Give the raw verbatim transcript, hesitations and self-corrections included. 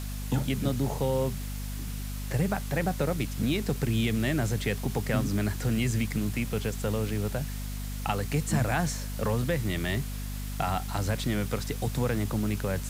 Jo. Jednoducho treba, treba to robiť. Nie je to príjemné na začiatku, pokiaľ sme na to nezvyknutí počas celého života, ale keď sa raz rozbehneme a, a začneme proste otvorene komunikovať s